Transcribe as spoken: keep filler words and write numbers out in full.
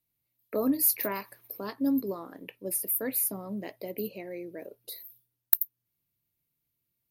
Bonus track "Platinum Blonde" was the first song that Debbie Harry wrote.